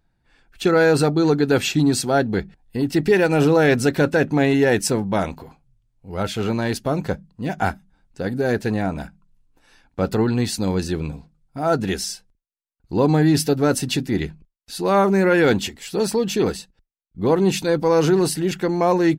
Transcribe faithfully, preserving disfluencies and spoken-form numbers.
Вчера я забыл о годовщине свадьбы, и теперь она желает закатать мои яйца в банку. Ваша жена испанка? Не-а, тогда это не она. Патрульный снова зевнул. Адрес. Лома-Виста, двадцать четыре. Славный райончик. Что случилось? Горничная положила слишком малые